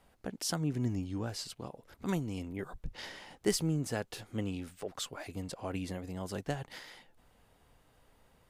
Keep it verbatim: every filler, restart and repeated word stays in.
but some even in the U S as well, but mainly in Europe. This means that many Volkswagens, Audis, and everything else like that